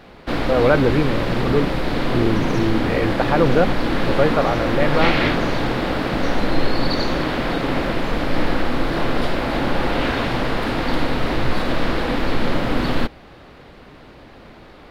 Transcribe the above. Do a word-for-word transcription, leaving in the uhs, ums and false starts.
ولاد الذين هم دول التحالف ده مسيطر على اللعبه.